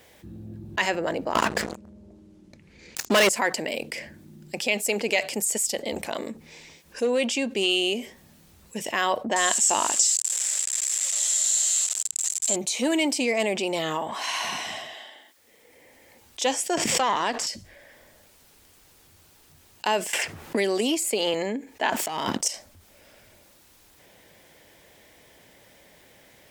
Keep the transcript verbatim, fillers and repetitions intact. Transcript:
I have a money block. Money's hard to make. I can't seem to get consistent income. Who would you be without that thought? And tune into your energy now. Just the thought of releasing that thought